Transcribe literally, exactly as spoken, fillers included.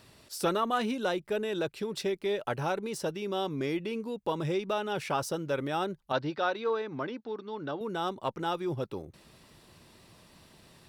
સનામાહી લાઇકને લખ્યું છે કે અઢારમી સદીમાં મેઈડિંગુ પમહેઇબાના શાસન દરમિયાન અધિકારીઓએ મણિપુરનું નવું નામ અપનાવ્યું હતું.